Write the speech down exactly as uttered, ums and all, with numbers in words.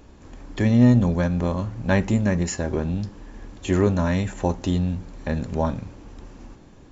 twenty nine November nineteen ninety seven zero nine fourteen and one